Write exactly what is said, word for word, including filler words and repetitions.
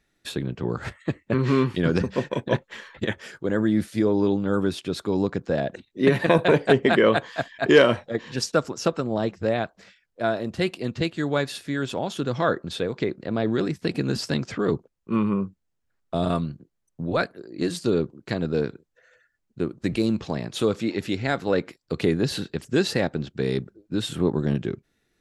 signature. Mm-hmm. You know, the, yeah. Whenever you feel a little nervous, just go look at that. Yeah, there you go. Yeah, just stuff, something like that, uh, and take and take your wife's fears also to heart, and say, okay, am I really thinking this thing through? Mm-hmm. Um, what is the kind of the the the game plan? So if you if you have like, okay, this is if this happens, babe, this is what we're going to do.